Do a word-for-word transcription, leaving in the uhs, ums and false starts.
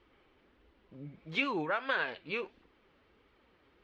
You, Rahmat, you